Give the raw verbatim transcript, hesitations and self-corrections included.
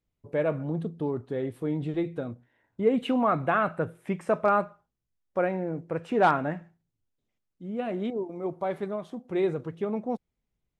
pé era muito torto, e aí foi endireitando. E aí tinha uma data fixa para para tirar, né? E aí o meu pai fez uma surpresa, porque eu não conseguia.